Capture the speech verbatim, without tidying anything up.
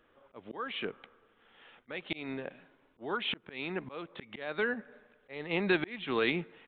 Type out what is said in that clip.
of worship, making worshiping both together and individually